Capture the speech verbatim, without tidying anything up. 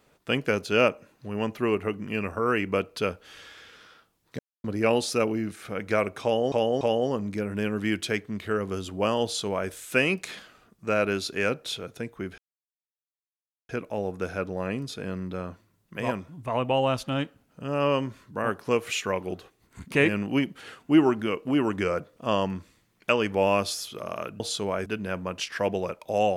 I think that's it. We went through it in a hurry, but uh, got somebody else that we've got to call, call, call, and get an interview taken care of as well. So I think that is it. I think we've hit all of the headlines, and uh, man, volleyball last night. Um, Briarcliff struggled. Okay, and we we were good. We were good. Um, Ellie Voss. Uh, so I didn't have much trouble at all.